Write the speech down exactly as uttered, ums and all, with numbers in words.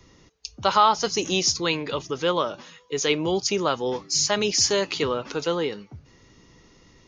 The heart of the east wing of the villa is a multi-level, semi-circular pavilion.